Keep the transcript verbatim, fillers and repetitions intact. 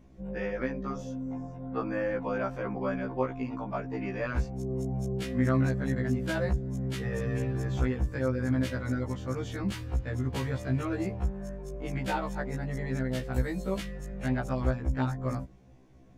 de eventos donde poder hacer un poco de networking, compartir ideas. Mi nombre es Felipe Cañizares, eh, soy el C E O de D M N Terra Network Solution, del grupo Bios Technology. Invitaros a que el año que viene vengáis al evento. Me ha encantado ver caras conocidas.